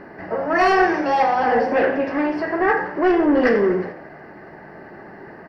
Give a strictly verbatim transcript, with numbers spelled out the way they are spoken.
Windmill. Say it with your tiny circle mouth. Windmill.